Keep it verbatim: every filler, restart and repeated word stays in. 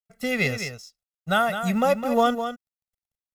T V S. Now, now you might, you might be wondering,